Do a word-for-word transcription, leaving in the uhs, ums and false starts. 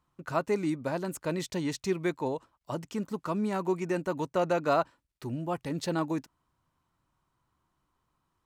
ಖಾತೆಲಿ ಬ್ಯಾಲೆನ್ಸ್ ಕನಿಷ್ಠ ಎಷ್ಟಿರ್ಬೇಕೋ ಅದ್ಕಿಂತ್ಲೂ ಕಮ್ಮಿ ಆಗೋಗಿದೆ ಅಂತ ಗೊತ್ತಾದಾಗ ತುಂಬಾ ಟೆನ್ಷನ್ ಆಗೋಯ್ತು.